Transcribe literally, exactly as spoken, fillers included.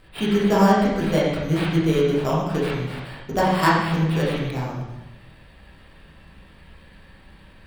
She desired to present Mister Davis on Christmas with a handsome dressing gown.